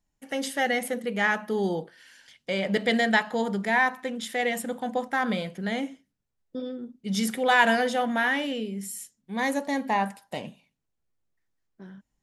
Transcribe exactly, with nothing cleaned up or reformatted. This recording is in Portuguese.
Tem diferença entre gato, é, dependendo da cor do gato, tem diferença no comportamento, né? Hum, E diz que o laranja é o mais, mais atentado que tem. tá.